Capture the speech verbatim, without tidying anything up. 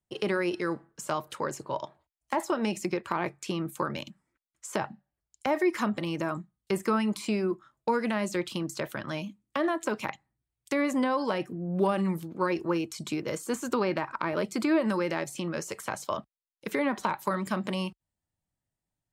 iterate yourself towards a goal. That's what makes a good product team for me. So every company, though, is going to organize their teams differently, and that's okay. There is no like one right way to do this. This is the way that I like to do it and the way that I've seen most successful. If you're in a platform company,